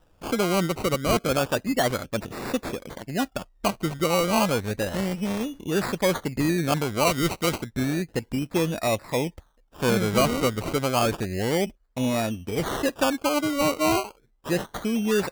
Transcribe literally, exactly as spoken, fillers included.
For the one looks at America and I was like, you guys are a bunch of shit-shows. Like, what the fuck is going on over there? Mm-hmm. You're supposed to be, number one, you're supposed to be the beacon of hope for mm-hmm. the rest of the civilized world. And this shit's unfolding right now? Just two years